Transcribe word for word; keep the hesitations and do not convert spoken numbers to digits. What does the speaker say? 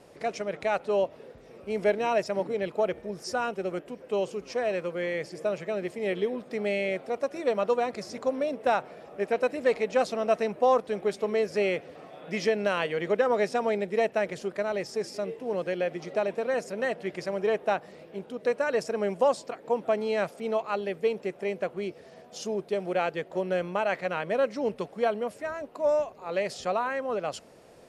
Calciomercato invernale, siamo qui nel cuore pulsante dove tutto succede, dove si stanno cercando di definire le ultime trattative, ma dove anche si commenta le trattative che già sono andate in porto in questo mese di gennaio. Ricordiamo che siamo in diretta anche sul canale sessantuno del digitale terrestre, Network, siamo in diretta in tutta Italia e saremo in vostra compagnia fino alle venti e trenta qui su T M V Radio e con Maracanã. Mi ha raggiunto qui al mio fianco Alessio Alaimo della